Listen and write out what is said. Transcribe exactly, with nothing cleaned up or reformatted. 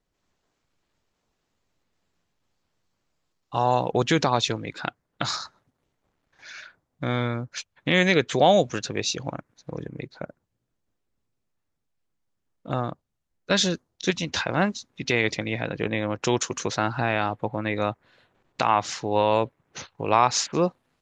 哦，我就《大话西游》没看，嗯，因为那个妆我不是特别喜欢，所以我就没看。嗯，但是最近台湾电影也挺厉害的，就那个什么《周处除三害》呀，包括那个大佛普拉斯，